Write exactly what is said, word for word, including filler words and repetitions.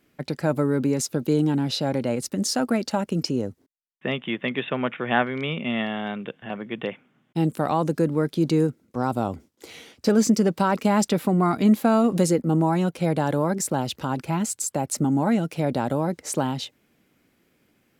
Doctor Covarrubias, for being on our show today. It's been so great talking to you. Thank you. Thank you so much for having me, and have a good day. And for all the good work you do, bravo. To listen to the podcast or for more info, visit memorialcare.org slash podcasts. That's memorialcare.org slash